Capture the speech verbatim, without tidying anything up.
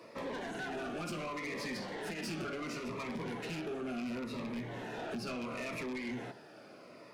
Once in a while we get these fancy producers who want to put a keyboard on it or something. And so after we